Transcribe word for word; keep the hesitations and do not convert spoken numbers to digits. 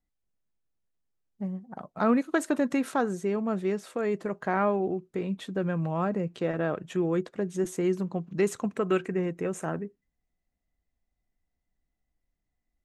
É, a a única coisa que eu tentei fazer uma vez foi trocar o, o pente da memória, que era de oito para dezesseis num com- desse computador que derreteu, sabe?